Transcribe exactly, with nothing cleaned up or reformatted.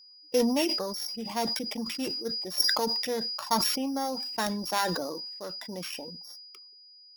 In Naples, he had to compete with the sculptor Cosimo Fanzago for commissions.